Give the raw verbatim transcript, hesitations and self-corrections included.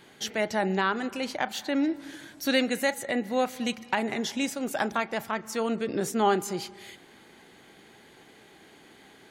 Später namentlich abstimmen. Zu dem Gesetzentwurf liegt ein Entschließungsantrag der Fraktion Bündnis neunzig.